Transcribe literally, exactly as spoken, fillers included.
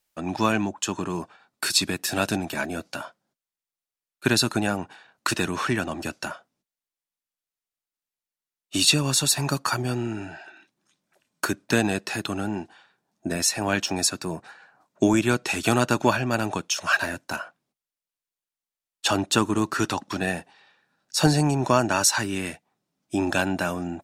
연구할 목적으로 그 집에 드나드는 게 아니었다. 그래서 그냥 그대로 흘려넘겼다. 이제 와서 생각하면 그때 내 태도는 내 생활 중에서도 오히려 대견하다고 할 만한 것 중 하나였다. 전적으로 그 덕분에 선생님과 나 사이에 인간다운